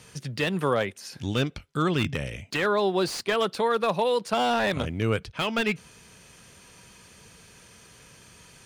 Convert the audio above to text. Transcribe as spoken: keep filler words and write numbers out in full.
Denverites. Limp early day. Daryl was Skeletor the whole time. I knew it. How many...